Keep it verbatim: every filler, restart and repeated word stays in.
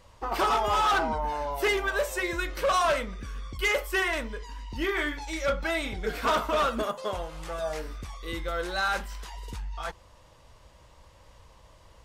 Come on! Team of the season, Klein! Get in! You eat a bean! Come on! Oh no! Here you go, lads.